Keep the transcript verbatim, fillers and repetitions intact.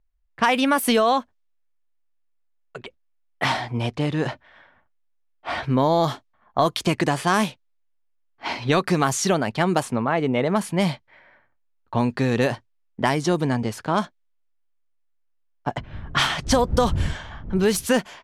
帰りますよ。寝てる。もう起きてください。よく真っ白なキャンバスの前で寝れますね。コンクール大丈夫なんですか？あ、ちょっと部室